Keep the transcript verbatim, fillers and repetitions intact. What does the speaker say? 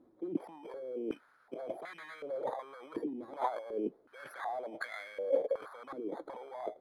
wixii waan ku dhameynaa waxa wixii macnaha beesha caalamka ee Soomaaliya waxtar u ah